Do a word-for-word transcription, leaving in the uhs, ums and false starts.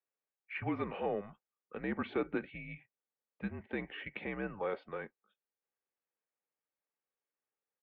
She wasn't home. A neighbor said that he didn't think she came in last night.